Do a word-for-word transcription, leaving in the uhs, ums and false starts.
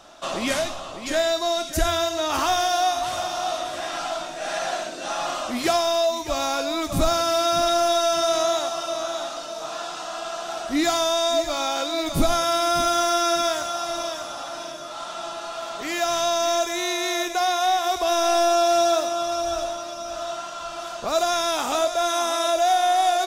يذكر تلها يوم الفا يوم الفا يا رينا ما رحمة